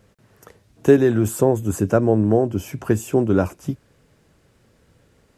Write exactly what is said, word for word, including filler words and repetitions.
Tel est le sens de cet amendement de suppression de l'article.